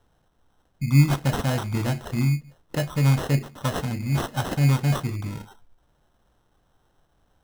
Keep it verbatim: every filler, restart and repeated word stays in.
douze passage des Latrines, quatre-vingt-sept trois cent dix à Saint-Laurent-Sesguères